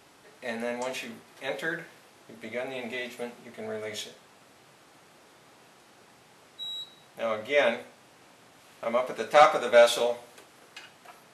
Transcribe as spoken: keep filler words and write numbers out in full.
And then once you've entered, you've begun the engagement, you can release it. Now again, I'm up at the top of the vessel.